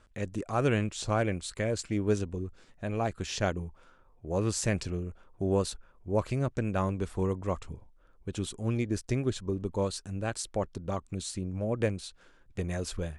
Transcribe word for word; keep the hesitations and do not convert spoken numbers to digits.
At the other end, silent, scarcely visible, and like a shadow, was a sentinel who was walking up and down before a grotto, which was only distinguishable because in that spot the darkness seemed more dense than elsewhere.